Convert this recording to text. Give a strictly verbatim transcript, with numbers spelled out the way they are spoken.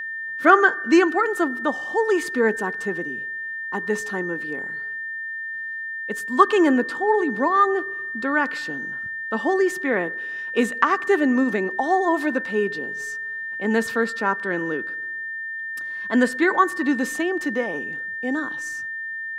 from the importance of the Holy Spirit's activity at this time of year. It's looking in the totally wrong direction. The Holy Spirit is active and moving all over the pages in this first chapter in Luke. And the Spirit wants to do the same today in us.